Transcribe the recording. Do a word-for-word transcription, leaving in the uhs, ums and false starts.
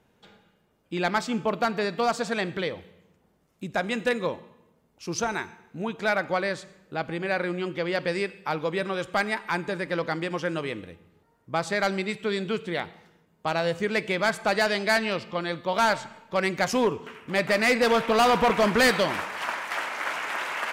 y la más importante de todas es el empleo. Y también tengo, Susana, muy clara cuál es la primera reunión que voy a pedir al Gobierno de España antes de que lo cambiemos en noviembre. Va a ser al ministro de Industria para decirle que basta ya de engaños con el Cogas, con Encasur. Me tenéis de vuestro lado por completo.